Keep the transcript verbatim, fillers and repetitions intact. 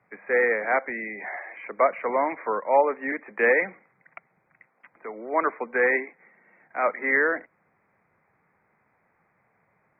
to say a happy Shabbat Shalom for all of you today. It's a wonderful day out here.